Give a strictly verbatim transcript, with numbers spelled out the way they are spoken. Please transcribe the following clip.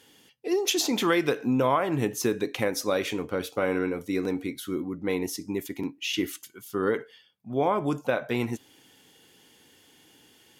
It's interesting to read that Nine had said that cancellation or postponement of the Olympics would, would mean a significant shift for it. Why would that be in his...